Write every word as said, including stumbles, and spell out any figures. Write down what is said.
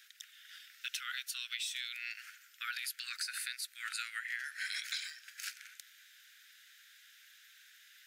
The targets I'll be shooting are these blocks of fence boards over here.